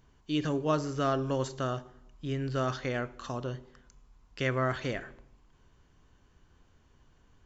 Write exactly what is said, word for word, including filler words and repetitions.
It was the lost in the hair called Gabber hair.